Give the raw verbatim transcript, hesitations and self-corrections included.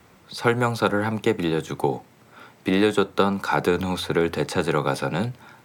설명서를 함께 빌려주고 빌려줬던 가든 호수를 되찾으러 가서는